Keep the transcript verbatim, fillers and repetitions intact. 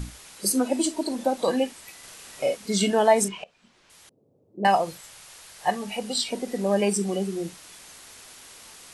بس ما بحبش الكتب اللي بتقعد تقولك تجنرالايز الحاجه. لا قصدي انا ما بحبش حته اللي هو لازم ولازم